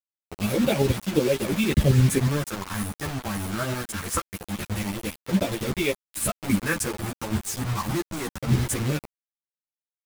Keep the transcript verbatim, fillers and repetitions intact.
咁但係我哋知道咧，有啲嘅痛症咧就係因為咧就係失眠引起嘅。咁但係有啲嘅失眠咧就會導致某一啲嘅痛症咧